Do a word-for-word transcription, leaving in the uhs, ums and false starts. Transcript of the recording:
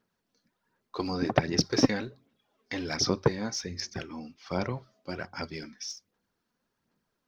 Como detalle especial, en la azotea se instaló un faro para aviones.